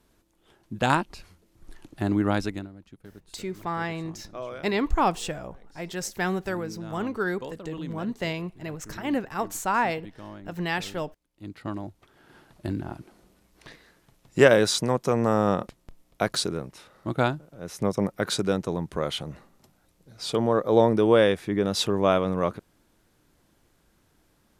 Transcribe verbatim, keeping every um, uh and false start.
that, and We Rise Again are my two favorites. To find oh, yeah. an improv show. I just found that there was and, um, one group that did really one thing, and it was kind of outside of Nashville. Internal in that. Yeah, it's not an uh, accident. Okay. It's not an accidental impression. Somewhere along the way, if you're going to survive and rock